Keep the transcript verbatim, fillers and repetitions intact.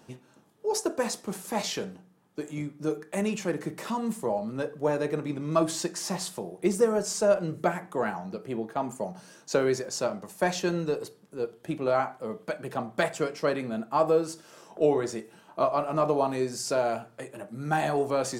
What's the best profession that you that any trader could come from that where they're going to be the most successful? Is there a certain background that people come from? So is it a certain profession that that people are, at, or become better at trading than others, or is it uh, another one is uh, you know, male versus